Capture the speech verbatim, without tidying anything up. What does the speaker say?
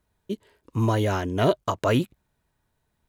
मया न अपैक्।